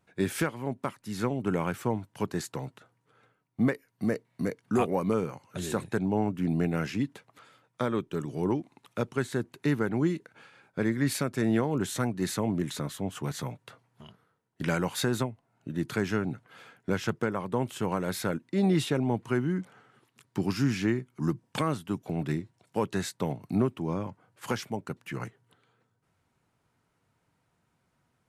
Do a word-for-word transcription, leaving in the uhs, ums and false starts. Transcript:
et fervent partisan de la réforme protestante. Mais, mais, mais, le ah. roi meurt, Allez. certainement d'une méningite, à l'hôtel Groslo, après s'être évanoui à l'église Saint-Aignan le cinq décembre mille cinq cent soixante. Il a alors seize ans, il est très jeune. La chapelle ardente sera la salle initialement prévue pour juger le prince de Condé, protestant notoire, fraîchement capturé.